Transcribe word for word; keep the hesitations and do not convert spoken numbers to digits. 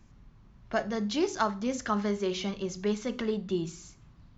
but the gist of this conversation is basically this